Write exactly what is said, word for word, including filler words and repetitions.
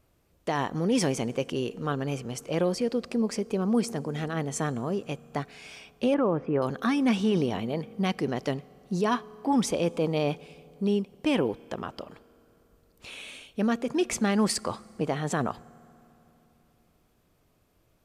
Tämä mun isoisäni teki maailman ensimmäiset eroosiotutkimukset ja mä muistan, kun hän aina sanoi, että eroosio on aina hiljainen, näkymätön ja kun se etenee, niin peruuttamaton. Ja mä ajattelin, että miksi mä en usko, mitä hän sanoi.